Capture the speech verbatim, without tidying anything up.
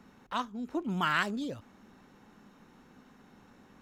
อ้าวมึงพูดหมาอย่างนี้เหรอ